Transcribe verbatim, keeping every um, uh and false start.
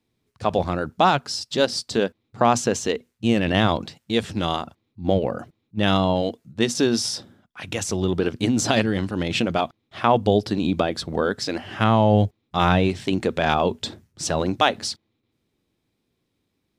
a couple hundred bucks just to process it in and out, if not more. Now, this is, I guess, a little bit of insider information about how Bolton eBikes works and how I think about selling bikes.